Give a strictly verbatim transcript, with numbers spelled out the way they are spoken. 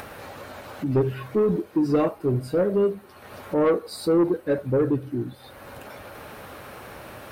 The food is often served or sold at barbecues.